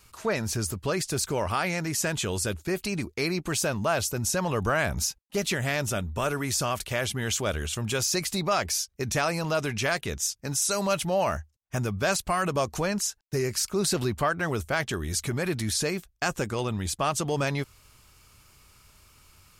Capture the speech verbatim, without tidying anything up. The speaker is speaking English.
Quince is the place to score high-end essentials at fifty to eighty percent less than similar brands. Get your hands on buttery soft cashmere sweaters from just sixty bucks, Italian leather jackets, and so much more. And the best part about Quince, they exclusively partner with factories committed to safe, ethical, and responsible manufacturing.